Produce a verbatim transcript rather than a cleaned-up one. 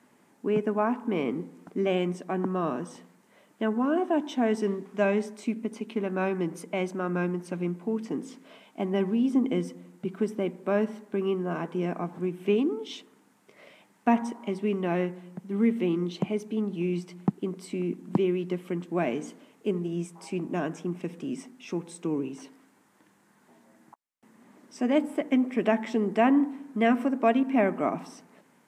where the white man lands on Mars. Now, why have I chosen those two particular moments as my moments of importance? And the reason is because they both bring in the idea of revenge. But as we know, the revenge has been used in two very different ways in these two nineteen fifties short stories. So that's the introduction done. Now for the body paragraphs.